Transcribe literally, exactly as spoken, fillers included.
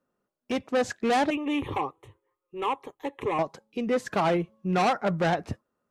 It was glaringly hot, not a cloud in the sky nor a breath